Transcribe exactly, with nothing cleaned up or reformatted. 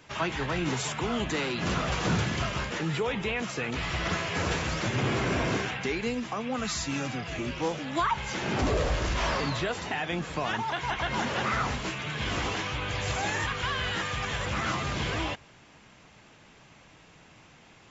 Fight your way into school day. Enjoy dancing. Dating? I want to see other people. What? And just having fun.